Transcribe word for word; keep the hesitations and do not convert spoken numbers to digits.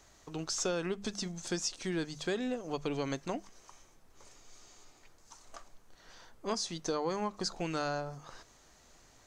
Donc ça, le petit fascicule habituel, on va pas le voir maintenant. Ensuite, alors voyons voir qu'est-ce qu'on a.